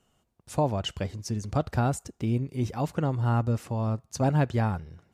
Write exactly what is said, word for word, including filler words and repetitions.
Vorwort sprechen zu diesem Podcast, den ich aufgenommen habe vor zweieinhalb Jahren.